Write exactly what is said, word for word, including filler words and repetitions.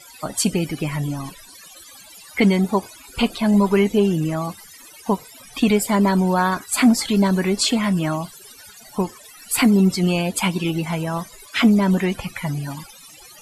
집에 두게 하며 그는 혹 백향목을 베이며 혹 디르사 나무와 상수리 나무를 취하며 혹 산림 중에 자기를 위하여 한 나무를 택하며